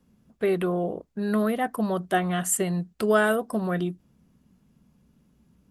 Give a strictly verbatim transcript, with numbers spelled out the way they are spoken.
pero no era como tan acentuado como el